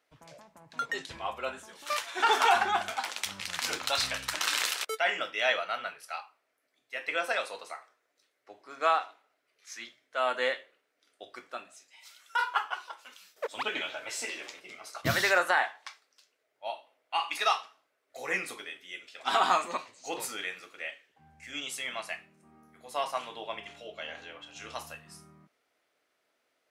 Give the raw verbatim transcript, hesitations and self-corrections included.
駅も油ですよ確かに。ふたりの出会いは何なんですか？言ってやってくださいよ、ソータさん。僕がツイッターで送ったんですよねその時のじゃあメッセージでも見てみますか。やめてください。あ、あ、見つけた。ご連続で ディーエム 来てます。ご通連続で。急にすみません。横澤さんの動画見て後悔やり始めました。じゅうはっさいです。